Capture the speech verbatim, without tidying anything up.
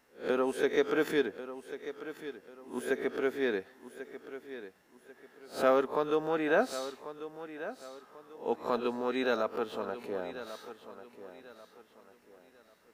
Pero usted qué prefiere, pero usted qué prefiere, usted qué prefiere, usted qué prefiere, saber cuándo morirás, saber cuándo morirás, o cuándo morirá la persona que ama.